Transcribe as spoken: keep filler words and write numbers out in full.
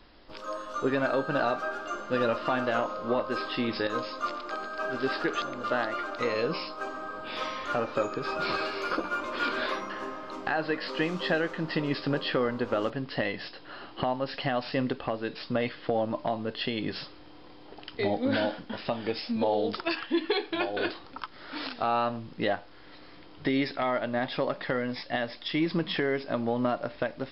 We're going to open it up. We're going to find out what this cheese is. The description on the back is, out of focus, as extreme cheddar continues to mature and develop in taste, harmless calcium deposits may form on the cheese. Mold, mold, fungus, mold, mold. Um, yeah. These are a natural occurrence as cheese matures and will not affect the